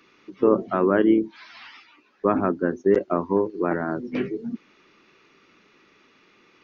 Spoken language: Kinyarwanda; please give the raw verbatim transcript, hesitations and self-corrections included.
so abari bahagaze aho baraza